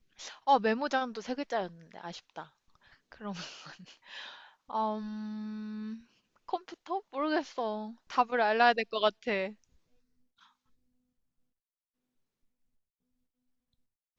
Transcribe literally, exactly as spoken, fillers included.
어, 메모장도 세 글자였는데 아쉽다. 그럼 음, 컴퓨터? 모르겠어. 답을 알아야 될 것 같아.